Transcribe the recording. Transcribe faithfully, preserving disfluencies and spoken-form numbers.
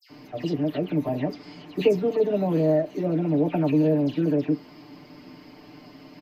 அப்ளிகேஷனை டைப் பண்ணி பாருங்கள். இப்போ எக்ஸாம்பிளுக்கு நம்ம ஒரு இதை வந்து நம்ம ஓப்பன் அப்படிங்கிறத நம்ம கீழே கிளிக்